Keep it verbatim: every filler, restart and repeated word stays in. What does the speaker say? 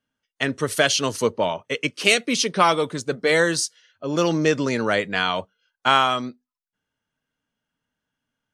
and professional football. It, it can't be Chicago because the Bears a little middling right now. Um,